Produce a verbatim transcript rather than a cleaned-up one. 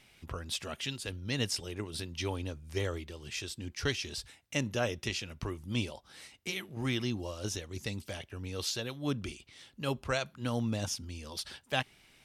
per instructions, and minutes later was enjoying a very delicious, nutritious, and dietitian-approved meal. It really was everything Factor Meals said it would be. No prep, no mess meals. Fact-